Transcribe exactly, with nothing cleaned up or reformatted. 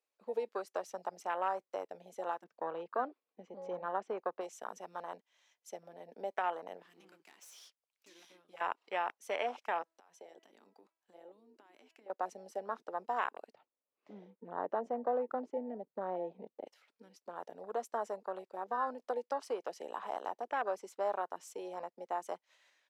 huvipuistoissa on tämmöisiä laitteita, mihin sä laitat kolikon. Ja sitten mm. siinä lasikopissa on semmoinen, semmoinen metallinen vähän niin kuin käsi. Kyllä, ja, ja se ehkä ottaa sieltä jonkun lelun tai ehkä jopa semmoisen mahtavan päävoiton. Mm. Mä laitan sen kolikon sinne, että no ei, nyt ei tullut. No niin sitten mä laitan uudestaan sen kolikon ja vau, nyt oli tosi tosi lähellä. Ja tätä voi siis verrata siihen, että mitä se